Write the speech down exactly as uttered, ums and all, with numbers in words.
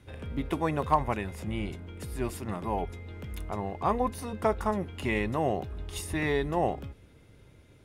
ビットコインのカンファレンスに出場するなど、あの暗号通貨関係の規制の